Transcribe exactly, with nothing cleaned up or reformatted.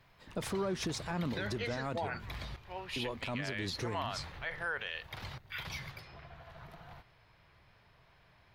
A ferocious animal there devoured him. Oh, shit, what comes guys. of his dreams. Come on, I heard it.